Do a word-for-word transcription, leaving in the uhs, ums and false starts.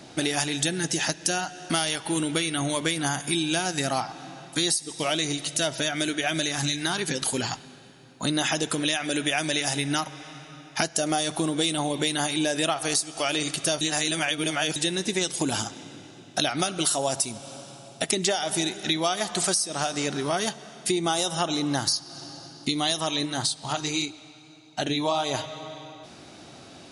لأهل الجنة حتى ما يكون بينه وبينها إلا ذراع فيسبق عليه الكتاب فيعمل بعمل أهل النار فيدخلها، وإن أحدكم ليعمل بعمل أهل النار حتى ما يكون بينه وبينها إلا ذراع فيسبق عليه الكتاب لها إلى معي ولا معي في الجنة فيدخلها. الأعمال بالخواتيم. لكن جاء في رواية تفسر هذه الرواية فيما يظهر للناس، فيما يظهر للناس، وهذه الرواية